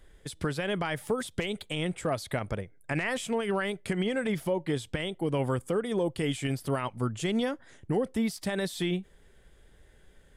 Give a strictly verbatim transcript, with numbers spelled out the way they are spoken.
is presented by First Bank and Trust Company, a nationally ranked community-focused bank with over thirty locations throughout Virginia, Northeast Tennessee,